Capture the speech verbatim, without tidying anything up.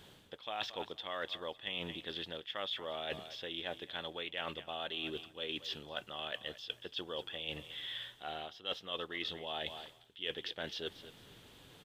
The classical guitar, it's a real pain because there's no truss rod, so you have to kind of weigh down the body with weights and whatnot. It's, it's a real pain. Uh, so that's another reason why, if you have expensive